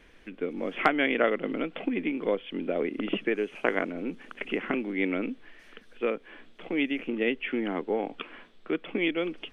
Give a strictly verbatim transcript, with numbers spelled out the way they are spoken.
뭐 사명이라 그러면은 통일인 것 같습니다. 이 시대를 살아가는 특히 한국인은 그래서 통일이 굉장히 중요하고 그 통일은